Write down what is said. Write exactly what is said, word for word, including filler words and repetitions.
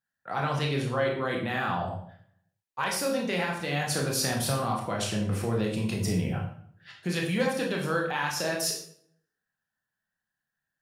I don't think is right right now. I still think they have to answer the Samsonov question before they can continue. Because if you have to divert assets